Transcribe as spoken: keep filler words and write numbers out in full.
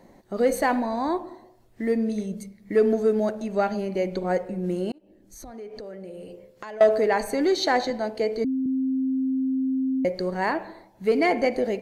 Récemment, le M I D, le Mouvement ivoirien des droits humains, s'en étonnait, alors que la cellule chargée d'enquête électorale venait d'être